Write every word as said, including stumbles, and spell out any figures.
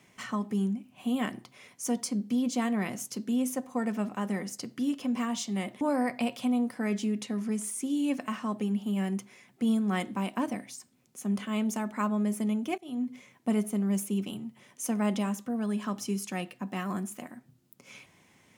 helping hand. So to be generous, to be supportive of others, to be compassionate, or it can encourage you to receive a helping hand being lent by others. Sometimes our problem isn't in giving, but it's in receiving. So red jasper really helps you strike a balance there.